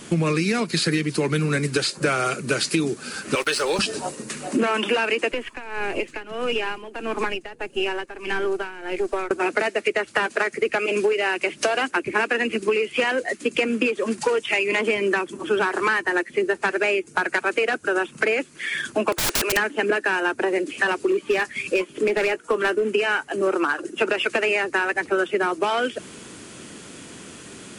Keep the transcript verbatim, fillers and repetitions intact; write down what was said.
Anomalia, el que seria habitualment una nit d'estiu del mes d'agost? Doncs la veritat és que, és que no, hi ha molta normalitat aquí a la terminal u de l'aeroport del Prat. De fet, està pràcticament buida a aquesta hora. El que fa la presència policial, sí que hem vist un cotxe i un agent dels Mossos armat a l'accés de serveis per carretera, però després, un cop a la terminal, sembla que la presència de la policia és més aviat com la d'un dia normal. Sobre això que deies de la cancel·lació de vols,